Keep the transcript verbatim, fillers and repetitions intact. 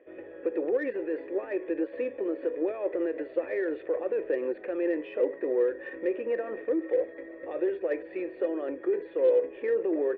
But the worries of this life, the deceitfulness of wealth, and the desires for other things come in and choke the word, making it unfruitful. Others, like seed sown on good soil, hear the word